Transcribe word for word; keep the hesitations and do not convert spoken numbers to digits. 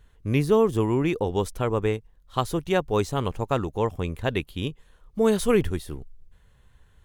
নিজৰ জৰুৰী অৱস্থাৰ বাবে সাঁচতীয়া পইচা নথকা লোকৰ সংখ্যা দেখি মই আচৰিত হৈছোঁ।